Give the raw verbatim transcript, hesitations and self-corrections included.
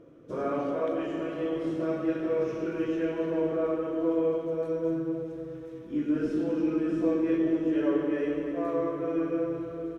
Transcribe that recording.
Zwłaszcza byśmy nieustannie troszczyli się o dobrą głowę i wysłużyli sobie udział jej chwały.